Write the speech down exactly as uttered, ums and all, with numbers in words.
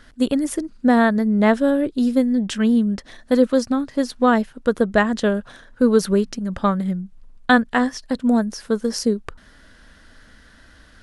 The innocent man never even dreamed that it was not his wife but the badger who was waiting upon him, and asked at once for the soup.